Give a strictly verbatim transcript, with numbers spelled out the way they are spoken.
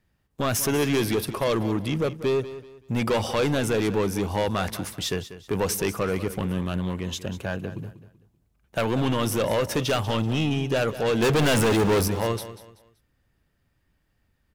مؤثر ریاضیات کاربردی و به نگاه‌های نظریه بازی‌ها معطوف میشه به واسطه کارهایی که فون نویمن و مورگنشترن کرده بودن. در واقع منازعات جهانی در قالب نظریه بازی‌هاست